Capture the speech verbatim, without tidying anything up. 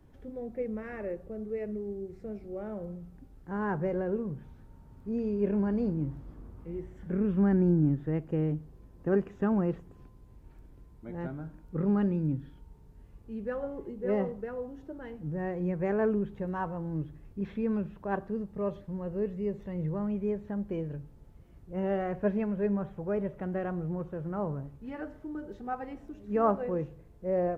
Costumam queimar quando é no São João? Ah, Bela Luz. E Romaninhas. Isso. Rosmaninhos, é que é. Então, olha que são estes. Como é que chama? Romaninhos. E Bela, e Bela, é. Bela Luz também. Da, e a Bela Luz chamávamos, e íamos buscar tudo para os fumadores, dia de São João e dia de São Pedro. Uh, fazíamos aí umas fogueiras quando éramos moças novas. E era de fumadores, chamava-lhe isso os fumadores? E ó, pois, uh,